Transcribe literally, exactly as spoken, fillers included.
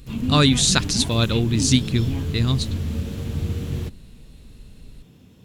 Are you satisfied, old Ezekiel? He asked.